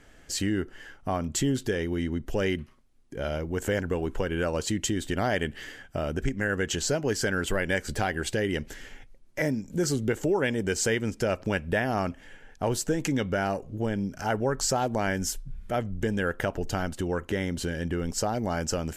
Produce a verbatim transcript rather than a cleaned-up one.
S U on Tuesday. We we played uh, with Vanderbilt. We played at L S U Tuesday night, and uh, the Pete Maravich Assembly Center is right next to Tiger Stadium. And this was before any of the Saban stuff went down. I was thinking about when I work sidelines. I've been there a couple times to work games and doing sidelines on the